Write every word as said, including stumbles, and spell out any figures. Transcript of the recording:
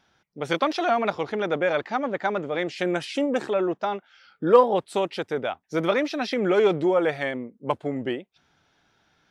בסרטון של היום אנחנו הולכים לדבר על כמה וכמה דברים שנשים בכללותן לא רוצות שתדע. זה דברים שנשים לא יודו עליהם בפומבי,